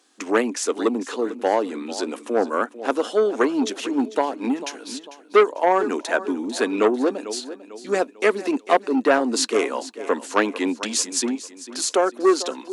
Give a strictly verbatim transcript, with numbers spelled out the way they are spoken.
Drinks of lemon-colored volumes in the former have the whole range of human thought and interest. There are no taboos and no limits. You have everything up and down the scale, from frank indecency to stark wisdom.